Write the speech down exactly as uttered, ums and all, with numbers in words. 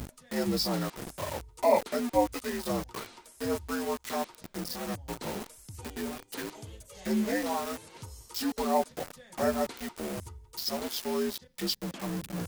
and the sign up info. Oh, and both of these are free. They have free workshops and sign up for both if you want to. And they are super helpful. I've had people sell stories just from coming to my